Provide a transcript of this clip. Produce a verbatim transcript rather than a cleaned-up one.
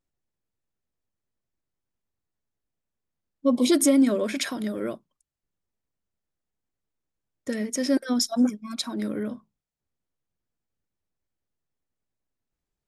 我不是煎牛肉，是炒牛肉。对，就是那种小米辣炒牛肉。